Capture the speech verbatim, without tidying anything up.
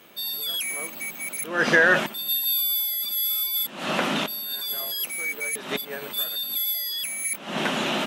Do our share. And I'll show you guys the end product.